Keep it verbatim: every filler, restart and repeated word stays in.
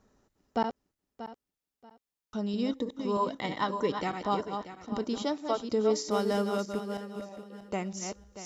continue to grow and upgrade their port. Competition for tourist solar will be intense.